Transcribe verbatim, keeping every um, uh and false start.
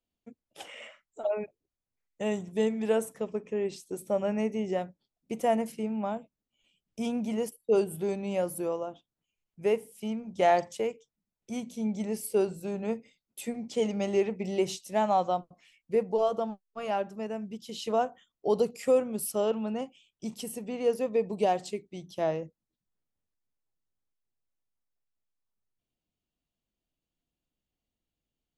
Abi, e, benim biraz kafa karıştı. Sana ne diyeceğim? Bir tane film var. İngiliz sözlüğünü yazıyorlar. Ve film gerçek. İlk İngiliz sözlüğünü tüm kelimeleri birleştiren adam. Ve bu adama yardım eden bir kişi var. O da kör mü sağır mı ne? İkisi bir yazıyor ve bu gerçek bir hikaye.